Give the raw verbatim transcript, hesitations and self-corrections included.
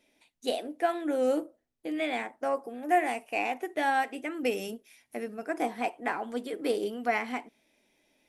giảm cân được. Cho nên là tôi cũng rất là khá thích ờ, đi tắm biển, tại vì mình có thể hoạt động và giữ biển và hoạt